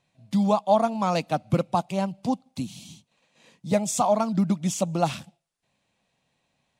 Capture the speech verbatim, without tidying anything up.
dua orang malaikat berpakaian putih yang seorang duduk di sebelah